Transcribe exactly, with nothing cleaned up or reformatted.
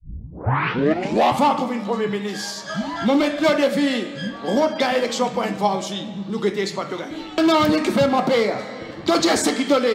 Trois fois pour une premier ministre. Nous mettons le défi, route de l'élection pour une fois aussi. Nous guettons ce pas de gagner. Non, on est qui fait ma paix. Tout est ce qui te l'est.